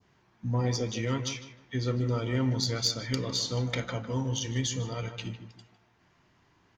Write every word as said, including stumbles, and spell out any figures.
Mais adiante, examinaremos essa relação que acabamos de mencionar aqui.